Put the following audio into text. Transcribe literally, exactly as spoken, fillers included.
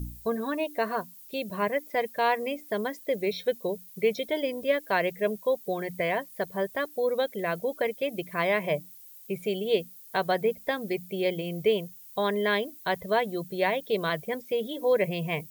उन्होंने कहा कि भारत सरकार ने समस्त विश्व को डिजिटल इंडिया कार्यक्रम को पूर्णतया सफलतापूर्वक लागू करके दिखाया है, इसीलिए अब अधिकतम वित्तीय लेन देन ऑनलाइन अथवा यूपीआई के माध्यम से ही हो रहे हैं।